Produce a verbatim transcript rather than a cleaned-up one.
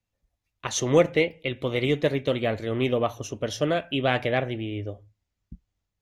A su muerte, el poderío territorial reunido bajo su persona iba a quedar dividido.